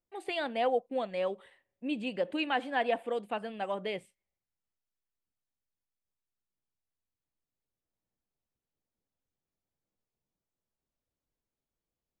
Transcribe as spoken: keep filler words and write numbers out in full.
Não sem anel ou com anel. Me diga, tu imaginaria Frodo fazendo um negócio desse?